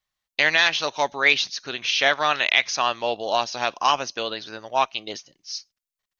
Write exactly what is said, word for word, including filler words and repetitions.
International corporations including Chevron and ExxonMobil also have office buildings within walking distance.